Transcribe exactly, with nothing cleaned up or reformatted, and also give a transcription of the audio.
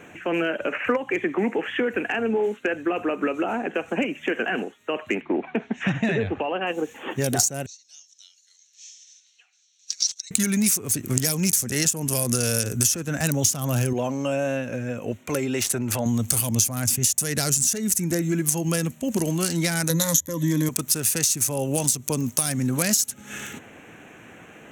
Van uh, a flock is a group of certain animals that bla bla bla bla. En toen dacht van, hey, certain animals, dat klinkt cool. Ja, dat is toevallig eigenlijk. Ja, dus daar is jullie niet, of jou niet voor het eerst, want we hadden, de Certain Animals staan al heel lang uh, op playlisten van het programma Zwaardvis. twintig zeventien deden jullie bijvoorbeeld mee in een popronde. Een jaar daarna speelden jullie op het festival Once Upon a Time in the West.